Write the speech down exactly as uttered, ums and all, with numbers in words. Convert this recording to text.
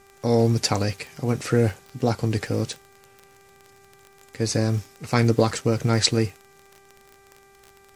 all metallic. I went for a black undercoat because um, I find the blacks work nicely